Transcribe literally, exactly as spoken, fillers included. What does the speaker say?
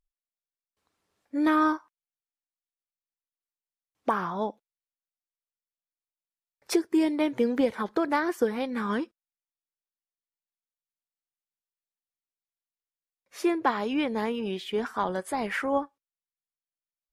nó bảo. Trước tiên đem tiếng Việt học tốt đã rồi hay nói. 先把越南语学好了再说。